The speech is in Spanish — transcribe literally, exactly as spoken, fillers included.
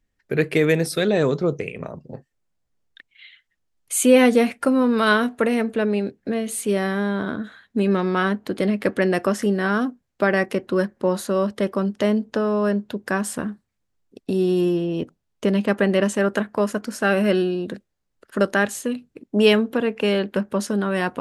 Pero es que Venezuela es otro tema, po. Sí, allá es como más, por ejemplo, a mí me decía mi mamá, tú tienes que aprender a cocinar para que tu esposo esté contento en tu casa y tienes que aprender a hacer otras cosas, tú sabes, el frotarse bien para que tu esposo no vea